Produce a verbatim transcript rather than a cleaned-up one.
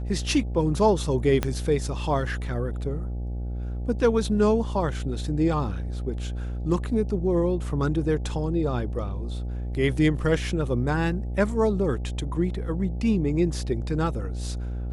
His cheekbones also gave his face a harsh character, but there was no harshness in the eyes, which, looking at the world from under their tawny eyebrows, gave the impression of a man ever alert to greet a redeeming instinct in others,